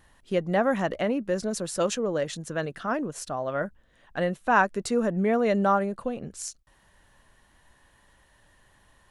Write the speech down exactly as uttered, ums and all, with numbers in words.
He had never had any business or social relations of any kind with Stolliver, and in fact the two had merely a nodding acquaintance.